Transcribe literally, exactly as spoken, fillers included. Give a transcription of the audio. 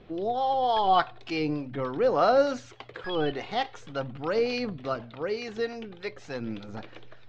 Walking gorillas could hex the brave but brazen vixens.